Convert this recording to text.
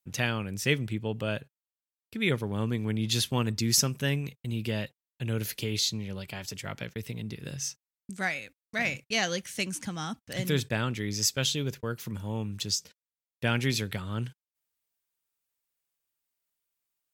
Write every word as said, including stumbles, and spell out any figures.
in town and saving people, but it can be overwhelming when you just want to do something and you get a notification and you're like, I have to drop everything and do this. Right. Right. Yeah. Like things come up and like there's boundaries, especially with work from home, just boundaries are gone.